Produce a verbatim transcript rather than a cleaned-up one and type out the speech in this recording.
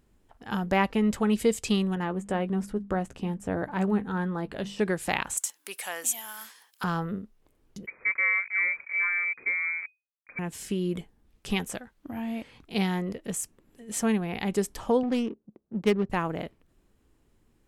Uh, back in twenty fifteen, when I was diagnosed with breast cancer, I went on like a sugar fast because yeah. um, kind of feed cancer. Right. And so anyway, I just totally did without it.